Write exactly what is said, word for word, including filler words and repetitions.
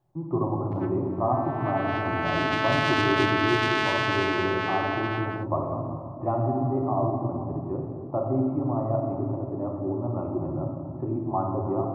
ഈ തുറമുഖത്തിലൂടെ പ്ലാസ്റ്റിക് മാലിന്യത്തിനായി വൻതുകയുടെ വിദേശ സോഫ്റ്റ്വെയറുകളെ ആശ്രയിക്കുന്നതിന് പകരം രാജ്യത്തിന്റെ ആവശ്യമനുസരിച്ച് തദ്ദേശീയമായ വികസനത്തിന് ഊന്നൽ നൽകുമെന്ന് ശ്രീ മാണ്ഡവ്യ